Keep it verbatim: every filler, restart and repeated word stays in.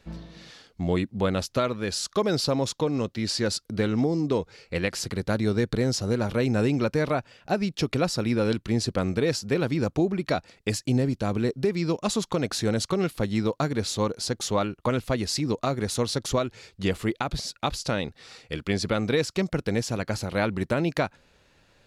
Muy buenas tardes. Comenzamos con noticias del mundo. El exsecretario de prensa de la Reina de Inglaterra ha dicho que la salida del príncipe Andrés de la vida pública es inevitable debido a sus conexiones con el fallido agresor sexual, con el fallecido agresor sexual Jeffrey Epstein. El príncipe Andrés, quien pertenece a la Casa Real Británica,